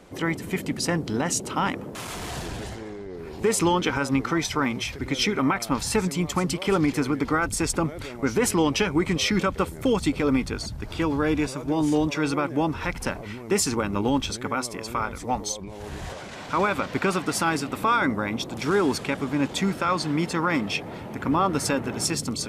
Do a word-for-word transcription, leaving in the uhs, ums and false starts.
thirty to fifty percent less time. This launcher has an increased range. We could shoot a maximum of seventeen to twenty kilometers with the Grad system. With this launcher, we can shoot up to forty kilometers. The kill radius of one launcher is about one hectare. This is when the launcher's capacity is fired at once. However, because of the size of the firing range, the drill is kept within a two thousand meter range. The commander said that the system's